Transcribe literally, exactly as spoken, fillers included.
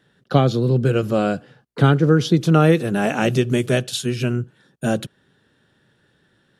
cause a little bit of uh, controversy tonight, and I, I did make that decision uh, to